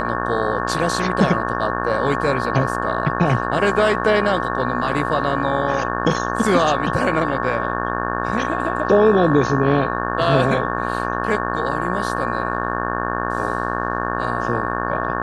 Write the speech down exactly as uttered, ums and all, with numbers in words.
のこうチラシみたいなのとかって置いてあるじゃないですか。あれ大体なんかこのマリファナのツアーみたいなのでそうなんですね。はい、結構ありましたね。そうか。